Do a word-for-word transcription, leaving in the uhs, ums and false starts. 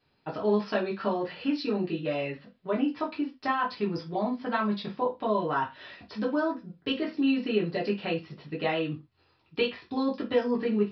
has also recalled his younger years when he took his dad, who was once an amateur footballer, to the world's biggest museum dedicated to the game. They explored the building with